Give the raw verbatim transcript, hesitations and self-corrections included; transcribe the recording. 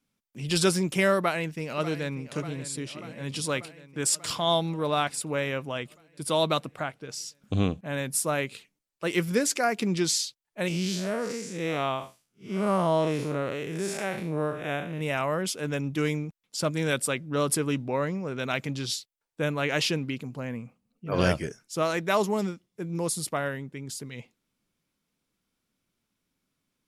he just doesn't care about anything other than cooking sushi, and it's just like this calm, relaxed way of like it's all about the practice, mm-hmm. and it's like like if this guy can just and he's yeah you know many hours and then doing something that's like relatively boring, then I can just then like I shouldn't be complaining. You know? I like it. So like that was one of the most inspiring things to me.